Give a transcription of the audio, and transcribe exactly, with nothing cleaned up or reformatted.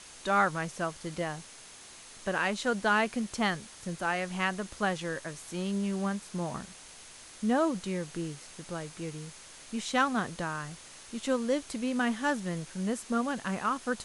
starve myself to death. But I shall die content, since I have had the pleasure of seeing you once more." "No, dear Beast," replied Beauty, "you shall not die. You shall live to be my husband. From this moment I offer to